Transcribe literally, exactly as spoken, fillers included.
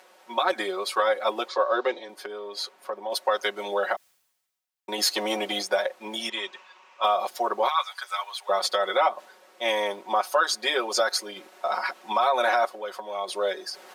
my deals, right, I look for urban infills. For the most part, they've been warehouse in these communities that needed uh, affordable housing because that was where I started out. And my first deal was actually a mile and a half away from where I was raised.